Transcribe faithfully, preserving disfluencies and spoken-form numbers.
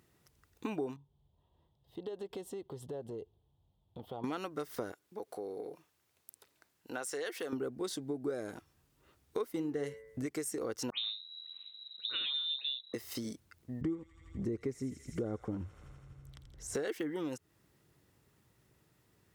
Mmom, fidade kɛse kosidade mframa no bɛfa bɔkɔɔ. Na sɛ yɛhwɛ mbrɛbɔ subogu a ofinde de kɛse ɔkyena efi du de kɛse du akron. Sɛ yɛhwɛ wim